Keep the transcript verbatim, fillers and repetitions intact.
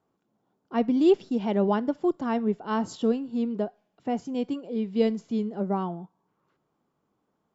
I believe he had a wonderful time with us showing him the fascinating avian scene around